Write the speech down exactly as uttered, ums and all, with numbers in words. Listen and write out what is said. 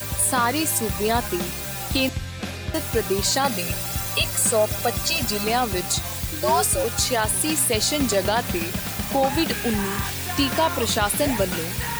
ਸਾਰੇ ਸੂਬਿਆਂ ਤੇ ਕੇਂਦਰ ਪ੍ਰਦੇਸ਼ਾਂ ਦੇ ਇੱਕ ਸੌ ਪੱਚੀ ਜ਼ਿਲ੍ਹਿਆਂ ਵਿੱਚ ਦੋ ਸੌ ਛਿਆਸੀ ਸੈਸ਼ਨ ਜਗ੍ਹਾ ਤੇ ਕੋਵਿਡ ਉੱਨੀ ਟੀਕਾ ਪ੍ਰਸ਼ਾਸਨ ਵੱਲੋਂ